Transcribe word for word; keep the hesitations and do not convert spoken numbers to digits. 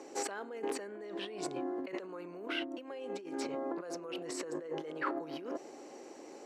Самое ценное в жизни – это мой муж и мои дети. Возможность создать для них уют